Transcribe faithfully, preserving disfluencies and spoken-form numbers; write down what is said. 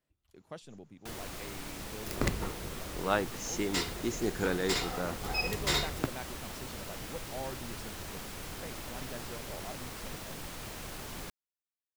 questionable people like a like семь. Есть не короляют, да. And it goes back to the macro conversation of like, what are the essentials of faith? Why do you guys say, oh, how do you say that?